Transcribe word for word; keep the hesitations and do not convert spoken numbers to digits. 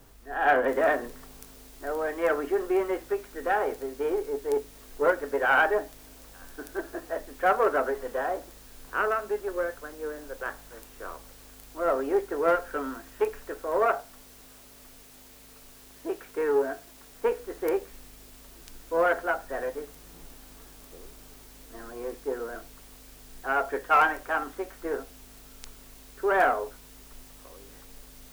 No, we don't. Nowhere near. We shouldn't be in this fix today if it, if it worked a bit harder. That's the troubles of it today. How long did you work when you were in the blacksmith shop? Well, we used to work from six to four, six to uh, six to six, four o'clock Saturdays. And we used to, uh, after a time, it comes six to twelve.